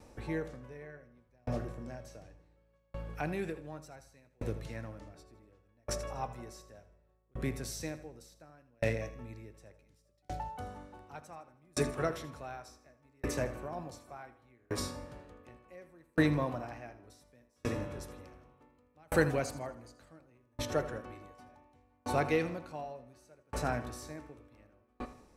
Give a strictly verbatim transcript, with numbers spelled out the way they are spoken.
here from there, and you've downloaded from that side. I knew that once I sampled the piano in my studio, the next obvious step would be to sample the Steinway at Mediatek Institute. I taught a music production class at Mediatek for almost five years, and every free moment I had was spent sitting at this piano. My friend Wes Martin is currently an instructor at Mediatek, so I gave him a call and we set up a time to sample the piano